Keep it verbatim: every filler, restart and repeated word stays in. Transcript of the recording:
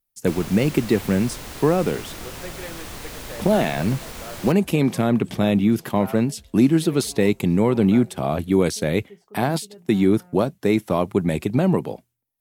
that would make a difference for others. Plan. When it came time to plan youth conference, leaders of a stake in northern Utah, U S A, asked the youth what they thought would make it memorable.